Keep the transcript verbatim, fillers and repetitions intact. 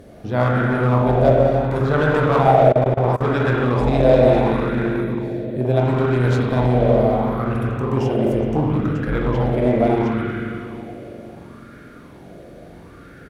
Ya me he dado cuenta, precisamente con la incorporación de tecnología y, y del ámbito universitario a, a nuestros propios servicios públicos. Queremos adquirir varios